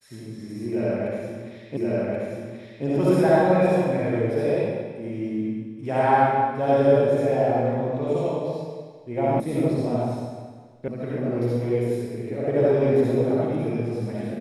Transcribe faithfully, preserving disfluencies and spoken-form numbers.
Sí, sí, sí, la verdad que sí. La verdad que sí. Entonces ya con eso me regresé y ya, ya, ya empecé a ver con otros ojos, digamos, sí, no es más. Creo que lo que es, eh, apenas voy en el segundo capítulo, entonces imagínate.